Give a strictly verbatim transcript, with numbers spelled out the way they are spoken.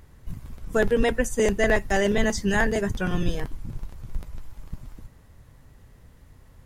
Fue el primer presidente de la Academia Nacional de Gastronomía.